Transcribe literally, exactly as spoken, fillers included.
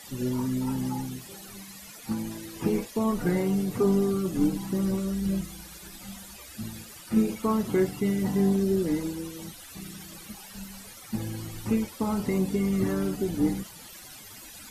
Keep on praying for wisdom. Keep on searching to the end. Keep on thinking of the good.